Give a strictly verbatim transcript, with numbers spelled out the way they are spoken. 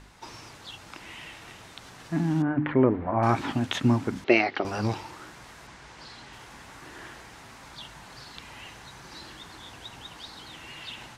Uh, it's a little off. Let's move it back a little.